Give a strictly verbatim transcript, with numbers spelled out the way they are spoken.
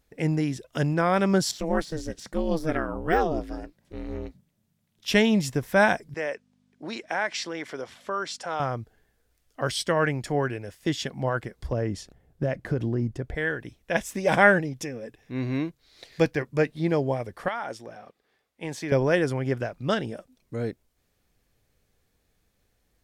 in these anonymous sources at schools that are irrelevant mm-hmm. change the fact that we actually, for the first time, are starting toward an efficient marketplace that could lead to parity. That's the irony to it. Mm-hmm. But the, but you know why the cry is loud. N C double A doesn't want to give that money up. Right.